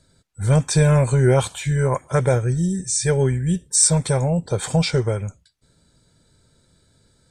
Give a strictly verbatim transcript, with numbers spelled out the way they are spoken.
vingt et un rue Arthur Habary, zéro huit, cent quarante à Francheval